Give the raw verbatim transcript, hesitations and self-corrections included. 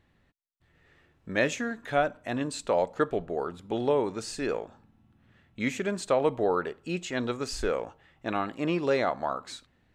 Measure, cut, and install cripple boards below the sill. You should install a board at each end of the sill and on any layout marks